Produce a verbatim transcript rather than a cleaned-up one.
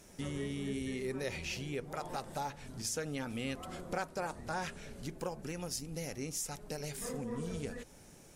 de energia, para tratar de saneamento, para tratar de problemas inerentes à telefonia.